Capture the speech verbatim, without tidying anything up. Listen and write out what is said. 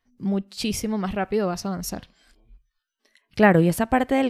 muchísimo más rápido vas a avanzar. Claro, y esa parte del,